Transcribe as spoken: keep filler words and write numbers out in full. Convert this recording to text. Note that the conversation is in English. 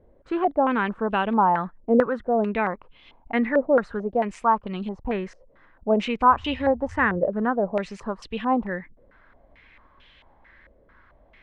She had gone on for about a mile, and it was growing dark, and her horse was again slackening his pace, when she thought she heard the sound of another horse's hoofs behind her.